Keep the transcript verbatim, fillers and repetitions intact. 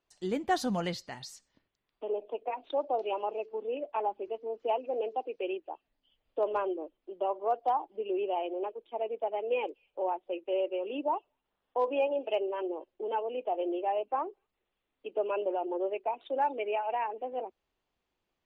lentas o molestas? En este caso podríamos recurrir al aceite esencial de menta piperita, tomando dos gotas diluidas en una cucharadita de miel o aceite de oliva, o bien impregnando una bolita de miga de pan y tomándolo a modo de cápsula media hora antes de la